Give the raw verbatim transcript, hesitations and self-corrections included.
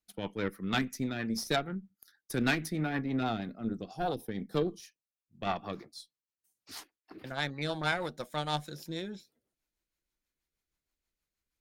basketball player from nineteen ninety-seven to nineteen ninety-nine under the Hall of Fame coach, Bob Huggins. And I'm Neil Meyer with the Front Office News.